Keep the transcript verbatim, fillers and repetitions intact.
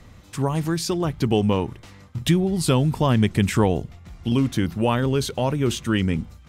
driver selectable mode, dual zone climate control, Bluetooth wireless audio streaming,